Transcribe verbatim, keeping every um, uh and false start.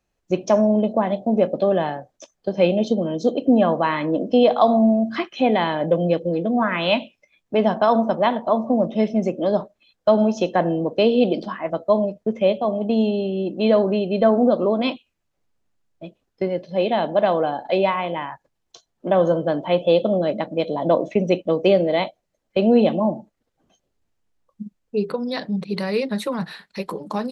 Dịch trong liên quan đến công việc của tôi là tôi thấy nói chung là nó giúp ích nhiều, và những cái ông khách hay là đồng nghiệp người nước ngoài ấy, bây giờ các ông cảm giác là các ông không còn thuê phiên dịch nữa rồi. Các ông ấy chỉ cần một cái điện thoại và các ông ấy cứ thế các ông ấy đi đi đâu đi đi đâu cũng được luôn ấy. Đấy, tôi, tôi thấy là bắt đầu là a i là bắt đầu dần dần thay thế con người, đặc biệt là đội phiên dịch đầu tiên rồi đấy. Thấy nguy hiểm không? Thì công nhận thì đấy, nói chung là thấy cũng có